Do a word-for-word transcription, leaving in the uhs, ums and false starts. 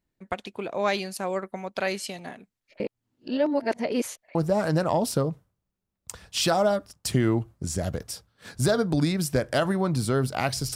en particular o hay un sabor como tradicional? Lo mogata is with that, and then also shout out to Zabit. Zabit believes that everyone deserves access